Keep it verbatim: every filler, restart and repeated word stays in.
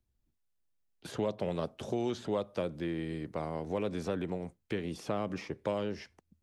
Soit t'en as trop, soit t'as des, bah, voilà, des aliments périssables, je sais pas.